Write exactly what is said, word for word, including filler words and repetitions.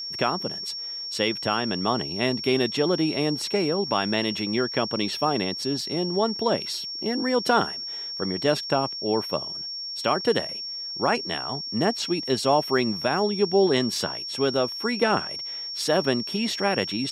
with confidence. Save time and money and gain agility and scale by managing your company's finances in one place, in real time, from your desktop or phone. Start today. Right now, NetSuite is offering valuable insights with a free guide, seven key strategies